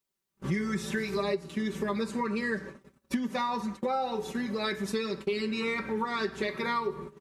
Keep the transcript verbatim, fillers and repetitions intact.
Used Street Glides to choose from. This one here, two thousand twelve Street Glide for sale, Candy Apple Red. Check it out.